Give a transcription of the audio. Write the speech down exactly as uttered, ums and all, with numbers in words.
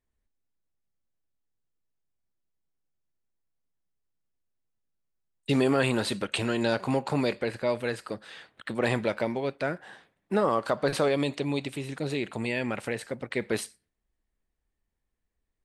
Sí, me imagino, sí, porque no hay nada como comer pescado fresco. Porque, por ejemplo, acá en Bogotá, no, acá pues obviamente es muy difícil conseguir comida de mar fresca porque pues